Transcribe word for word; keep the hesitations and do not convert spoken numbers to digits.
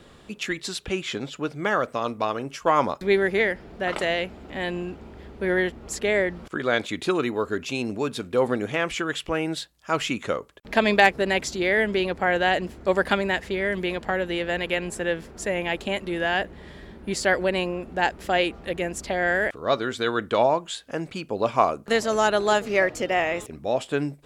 He treats his patients with marathon bombing trauma. We were here that day, and we were scared. Freelance utility worker Jean Woods of Dover, New Hampshire, explains how she coped. Coming back the next year and being a part of that and overcoming that fear and being a part of the event again instead of saying, I can't do that, you start winning that fight against terror. For others, there were dogs and people to hug. There's a lot of love here today. In Boston,